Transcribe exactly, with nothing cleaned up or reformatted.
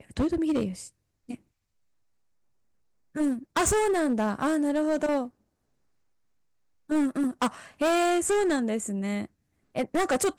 豊臣秀吉。ね。うん。あ、そうなんだ。あ、なるほど。うんうん。あ、へえ、そうなんですね。え、なんかちょっ